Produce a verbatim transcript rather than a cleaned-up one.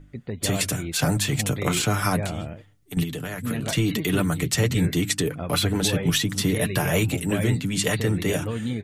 tekster, sangtekster, og så har de en litterær kvalitet, eller man kan tage dine digte, og så kan man sætte musik til, at der ikke nødvendigvis er den der